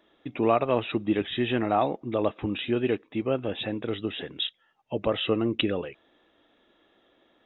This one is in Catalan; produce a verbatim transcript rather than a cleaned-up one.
Titular de la Subdirecció General de la Funció Directiva de Centres Docents, o persona en qui delegui.